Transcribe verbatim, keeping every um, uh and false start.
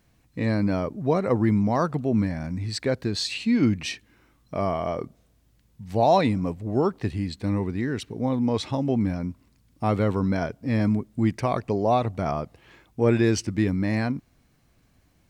And uh, what a remarkable man. He's got this huge uh, volume of work that he's done over the years, but one of the most humble men I've ever met. And we talked a lot about what it is to be a man,